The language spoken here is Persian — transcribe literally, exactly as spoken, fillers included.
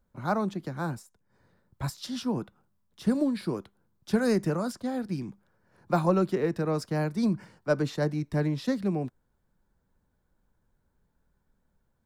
هر آنچه که هست. پس چی شد؟ چمون شد؟ چرا اعتراض کردیم؟ و حالا که اعتراض کردیم و به شدیدترین شکل ممکن